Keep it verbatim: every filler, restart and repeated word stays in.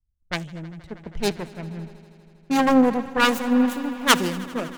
by him and took the paper from him, feeling that it was unusually heavy and thick.